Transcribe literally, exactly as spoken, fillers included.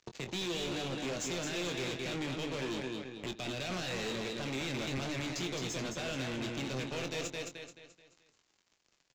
objetivo, una motivación, algo que cambie un poco el, el panorama de, de lo que están viviendo. Hay más de mil chicos que se anotaron en distintos deportes.